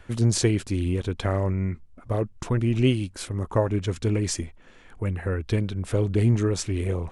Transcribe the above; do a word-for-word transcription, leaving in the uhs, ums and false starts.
lived in safety at a town about twenty leagues from the cottage of De Lacy, when her attendant fell dangerously ill.